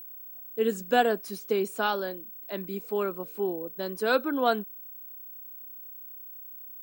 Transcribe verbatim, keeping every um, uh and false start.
It is better to stay silent and be thought of a fool than to open one's